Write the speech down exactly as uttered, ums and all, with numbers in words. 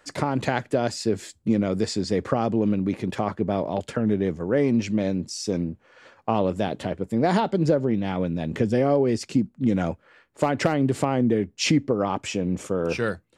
contact us if, you know, this is a problem, and we can talk about alternative arrangements and all of that type of thing. That happens every now and then because they always keep, you know, find, trying to find a cheaper option for sure.